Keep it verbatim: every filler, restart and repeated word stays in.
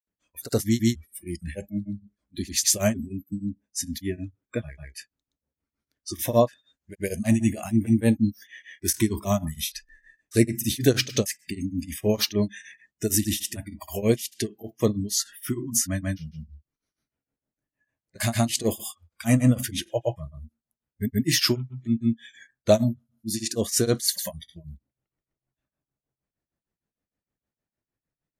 auf das wir Frieden hätten, durch seine Wunden sind wir geheilt. Sofort werden einige einwenden, das geht doch gar nicht. Trägt sich Widerstand gegen die Vorstellung, dass sich der Gekreuzigte opfern muss für uns Menschen. Da kann ich doch keiner für mich opfern. Wenn, wenn ich schuld bin, dann muss ich auch selbst verantworten.